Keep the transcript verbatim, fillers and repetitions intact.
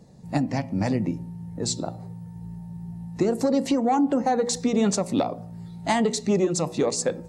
And that melody is love. Therefore, if you want to have experience of love and experience of yourself,